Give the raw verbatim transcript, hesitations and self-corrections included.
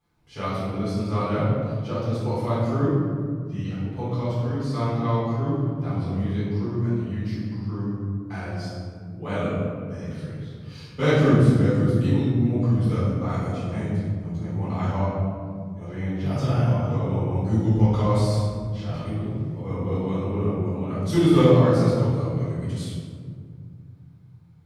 Shout out to all the listeners out there. Shout out to the Spotify crew, the Apple Podcast crew, the SoundCloud crew, the Amazon Music crew, and the YouTube crew as well. Bear crews. Bear crews, bear crews. Even more crews that I've actually named. You know what I'm saying? We're on iHeart. You know what I mean? Shout out to iHeart. We're, we're on Google Podcasts. Shout out to Google. We're, we're, we're, we're, we're, we're, as soon as the R S S comes out, we just